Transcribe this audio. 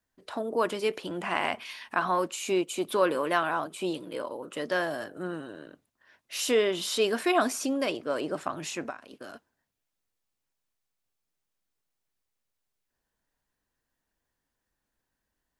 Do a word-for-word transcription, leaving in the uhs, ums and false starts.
通过这些平台，然后去去做流量，然后去引流，我觉得嗯是是一个非常新的一个一个方式吧，一个